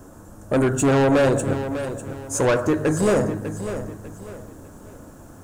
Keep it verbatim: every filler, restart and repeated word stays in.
Under General Management, select it again.